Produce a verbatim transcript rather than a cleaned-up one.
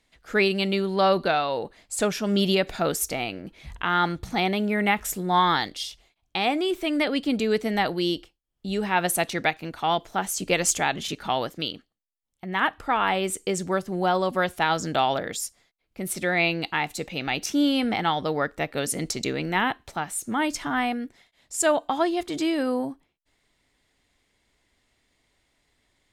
creating a new logo, social media posting, um, planning your next launch. Anything that we can do within that week, you have us at your beck and call, plus you get a strategy call with me. And that prize is worth well over one thousand dollars, considering I have to pay my team and all the work that goes into doing that, plus my time. So all you have to do